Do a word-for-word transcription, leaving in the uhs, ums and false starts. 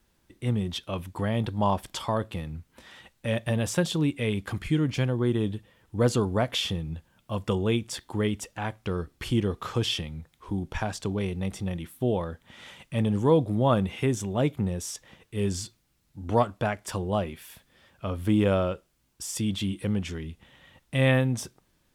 image of Grand Moff Tarkin, and essentially a computer-generated resurrection of the late great actor Peter Cushing, who passed away in nineteen ninety-four. And in Rogue One, his likeness is brought back to life uh, via C G imagery. And